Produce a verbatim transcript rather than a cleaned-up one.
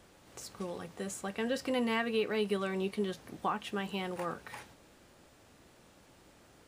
scroll like this. Like I'm just going to navigate regular and you can just watch my hand work.